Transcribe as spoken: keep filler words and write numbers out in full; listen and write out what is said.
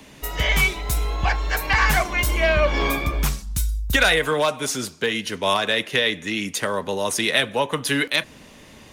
Steve, what's the matter with you? G'day everyone, this is B. Jamide, aka the Terrible Aussie, and welcome to... Ep-